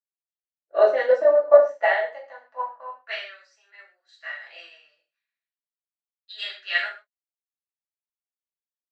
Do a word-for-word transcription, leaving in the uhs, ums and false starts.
O sea, no soy muy constante tampoco, pero sí me gusta, eh, y el piano